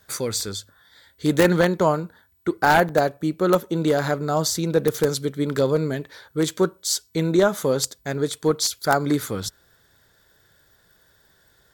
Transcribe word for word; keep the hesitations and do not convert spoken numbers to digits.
forces. He then went on to add that people of India have now seen the difference between government which puts India first and which puts family first.